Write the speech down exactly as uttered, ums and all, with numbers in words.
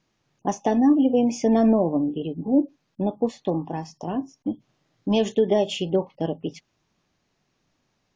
Останавливаемся на новом берегу, на пустом пространстве между дачей доктора Петька